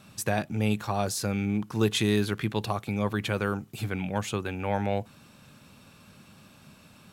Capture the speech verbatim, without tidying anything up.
that may cause some glitches or people talking over each other, even more so than normal.